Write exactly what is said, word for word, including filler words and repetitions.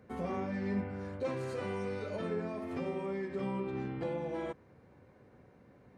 Wein, das soll euer Freud und Bord.